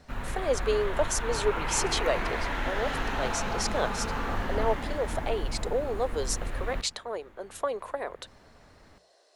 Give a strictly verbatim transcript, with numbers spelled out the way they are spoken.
Affairs being thus miserably situated, I left the place in disgust, and now appeal for aid to all lovers of correct time and fine kraut.